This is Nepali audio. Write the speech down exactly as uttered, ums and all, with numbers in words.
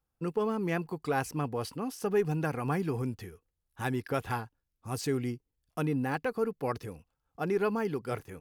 अनुपमा म्यामको क्लासमा बस्न सबैभन्दा रमाइलो हुन्थ्यो। हामी कथा, हँस्यौली अनि नाटकहरू पढ्थ्यौँ अनि रमाइलो गर्थ्यौँ।